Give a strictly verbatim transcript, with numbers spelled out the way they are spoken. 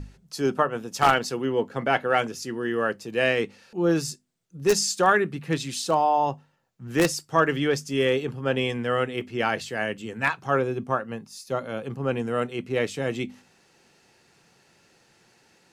to the department at the time, so we will come back around to see where you are today. Was this started because you saw this part of U S D A implementing their own A P I strategy and that part of the department start, uh, implementing their own A P I strategy?